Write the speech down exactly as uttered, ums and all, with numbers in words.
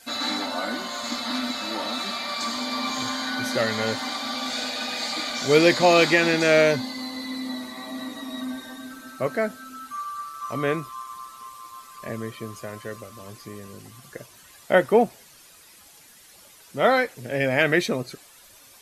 One. One. He's starting to... What do they call it again in... Uh... Okay. I'm in. Animation soundtrack by Banksy. And then... Okay. Alright, cool. Alright. Hey, the animation looks